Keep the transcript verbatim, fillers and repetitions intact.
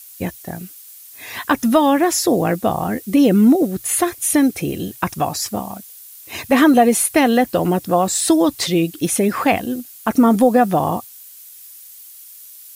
Att vara sårbar, det är motsatsen till att vara svag. Det handlar istället om att vara så trygg i sig själv att man vågar vara